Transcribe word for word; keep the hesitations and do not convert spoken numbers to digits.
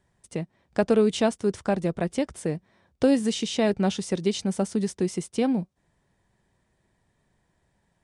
которые участвуют в кардиопротекции, то есть защищают нашу сердечно-сосудистую систему.